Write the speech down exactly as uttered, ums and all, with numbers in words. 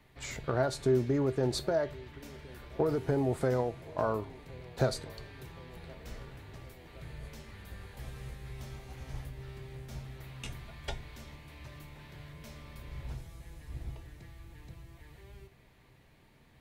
or has to be within spec, or the pin will fail our testing.